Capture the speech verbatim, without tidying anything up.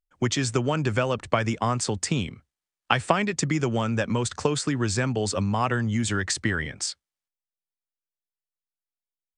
which is the one developed by the Ansel team. I find it to be the one that most closely resembles a modern user experience.